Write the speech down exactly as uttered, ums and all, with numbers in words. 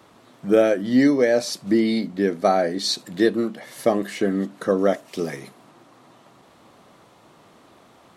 The U S B device didn't function correctly.